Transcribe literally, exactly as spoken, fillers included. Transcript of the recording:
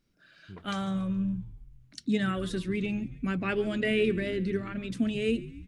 Um, you know, I was just reading my Bible one day, read Deuteronomy twenty-eight,